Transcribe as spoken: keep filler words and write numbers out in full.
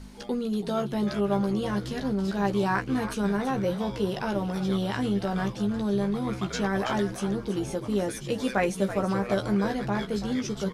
Umilitor pentru România, chiar în Ungaria, Naționala de Hockey a României a intonat imnul neoficial al ținutului săcuiesc. Echipa este formată în mare parte din jucători